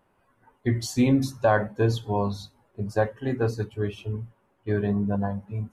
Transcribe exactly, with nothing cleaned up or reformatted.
It seems that this was exactly the situation during the nineteenth.